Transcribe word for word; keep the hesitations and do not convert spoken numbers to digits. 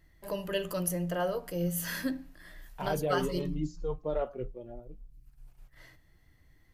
Compré el concentrado, que es Ah, más ya viene fácil. listo para preparar.